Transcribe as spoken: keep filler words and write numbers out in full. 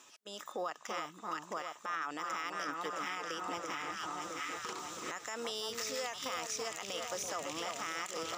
มีขวดค่ะขวดเปล่านะคะ หนึ่งจุดห้า ลิตรนะคะแล้วก็มีเชือกค่ะเชือกอเนกประสงค์นะคะหรือ